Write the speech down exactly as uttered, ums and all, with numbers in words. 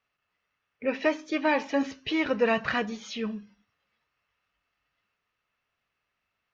Le festival s'inspire de la tradition.